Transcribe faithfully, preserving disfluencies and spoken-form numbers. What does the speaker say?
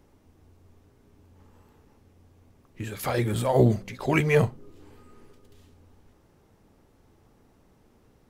Diese feige Sau, die hol ich mir.